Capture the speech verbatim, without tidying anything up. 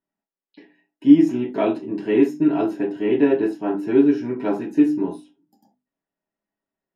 Giesel galt in Dresden als Vertreter des französischen Klassizismus.